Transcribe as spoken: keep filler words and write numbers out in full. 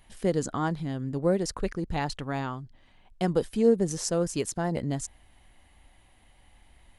fit is on him, the word is quickly passed around, and but few of his associates find it necessary.